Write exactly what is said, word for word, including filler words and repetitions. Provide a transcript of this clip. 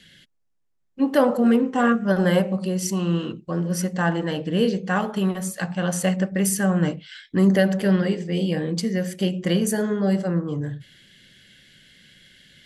Então, comentava, né? Porque, assim, quando você tá ali na igreja e tal, tem as- aquela certa pressão, né? No entanto, que eu noivei antes, eu fiquei três anos noiva, menina.